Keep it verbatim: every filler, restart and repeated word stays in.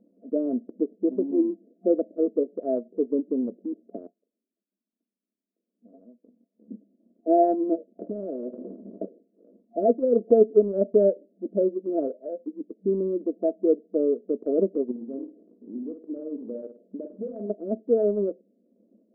again, specifically for the purpose of preventing the peace pact. Um, as we said in Russia, because, you know, seemingly defected for, for political reasons, we just know that, but then after only a